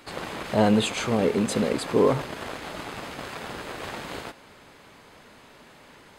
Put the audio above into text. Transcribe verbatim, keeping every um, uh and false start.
And let's try Internet Explorer.